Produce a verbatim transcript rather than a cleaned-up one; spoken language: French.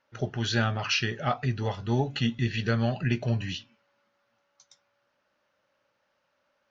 proposer un marché à Eduardo qui évidemment les conduit.